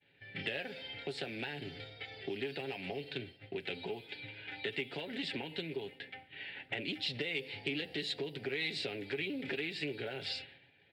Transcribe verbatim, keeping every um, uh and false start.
There was a man who lived on a mountain with a goat that he called his mountain goat. And each day he let this goat graze on green grazing grass.